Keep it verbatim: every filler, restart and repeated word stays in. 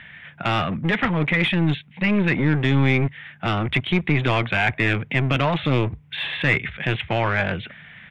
Uh, different locations, things that you're doing um, to keep these dogs active, and but also safe as far as